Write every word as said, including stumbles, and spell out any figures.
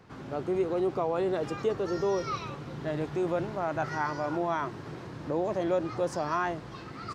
Và quý vị có nhu cầu hãy liên hệ trực tiếp cho chúng tôi để được tư vấn và đặt hàng và mua hàng. Đồ gỗ Thành Luân cơ sở hai,